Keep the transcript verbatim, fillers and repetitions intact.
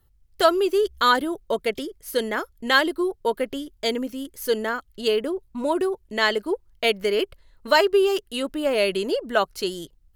తొమ్మిది ఆరు ఒకటి సున్నా నాలుగు ఒకటి ఎనిమిది సున్నా ఏడు మూడు నాలుగు ఎట్ ది రేట్ వైబీఐ యుపిఐ ఐడిని బ్లాక్ చేయి.